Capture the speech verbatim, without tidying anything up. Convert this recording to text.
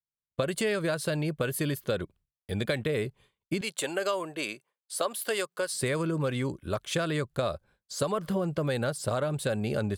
పరిచయ వ్యాసాన్ని పరిశీలిస్తారు, ఎందుకంటే ఇది చిన్నగా ఉండి సంస్థ యొక్క సేవలు మరియు లక్ష్యాల యొక్క సమర్థవంతమైన సారాంశాన్ని అందిస్తుంది.